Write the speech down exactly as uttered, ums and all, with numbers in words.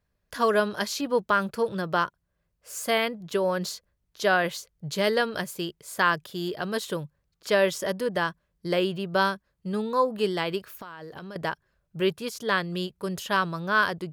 ꯊꯧꯔꯝ ꯑꯁꯤꯕꯨ ꯄꯥꯡꯊꯣꯛꯅꯕ ꯁꯦꯟꯠ ꯖꯣꯟꯁ ꯆꯔꯆ, ꯓꯦꯂꯝ ꯑꯁꯤ ꯁꯥꯈꯤ ꯑꯃꯁꯨꯡ ꯆꯔꯆ ꯑꯗꯨꯗ ꯂꯩꯔꯤꯕ ꯅꯨꯡꯉꯧꯒꯤ ꯂꯥꯏꯔꯤꯛꯐꯥꯜ ꯑꯃꯗ ꯕ꯭ꯔꯤꯇꯤꯁ ꯂꯥꯟꯃꯤ ꯀꯨꯟꯊ꯭ꯔꯥꯃꯉꯥ ꯑꯗꯨꯒꯤ